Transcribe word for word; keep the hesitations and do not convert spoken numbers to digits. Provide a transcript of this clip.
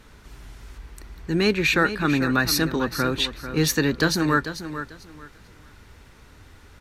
The major shortcoming of my simple approach is that it doesn't work